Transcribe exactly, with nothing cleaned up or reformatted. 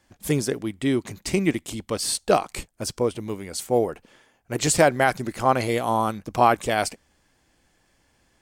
things that we do continue to keep us stuck as opposed to moving us forward. And I just had Matthew McConaughey on the podcast.